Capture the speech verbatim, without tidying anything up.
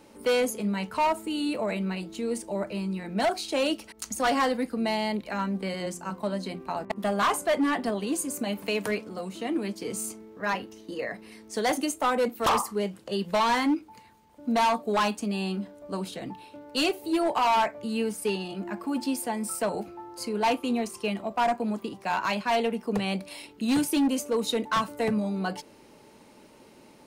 this in my coffee or in my juice or in your milkshake. So I highly recommend um, this uh, collagen powder. The last but not the least is my favorite lotion, which is right here. So let's get started first with a Bond Milk Whitening Lotion. If you are using a Kujisen soap to lighten your skin o para pumuti ka, I highly recommend using this lotion after mong mag